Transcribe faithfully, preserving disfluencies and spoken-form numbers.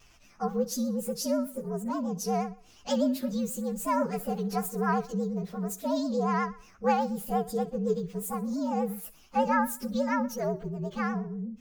of which he was the Chilton's manager, and introducing himself as having just arrived in England from Australia, where he said he had been living for some years, had asked to be allowed to open an account.